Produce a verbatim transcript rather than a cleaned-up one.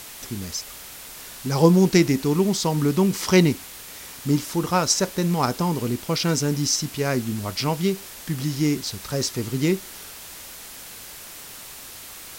trimestre. La remontée des taux longs semble donc freinée, mais il faudra certainement attendre les prochains indices C P I du mois de janvier, publiés ce treize février,